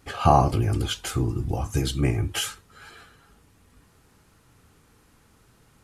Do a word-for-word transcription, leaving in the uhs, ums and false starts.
hardly understood what this meant.